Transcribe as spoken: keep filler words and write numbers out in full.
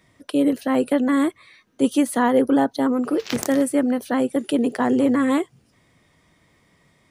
के फ्राई करना है। देखिए सारे गुलाब जामुन को इस तरह से हमने फ्राई करके निकाल लेना है।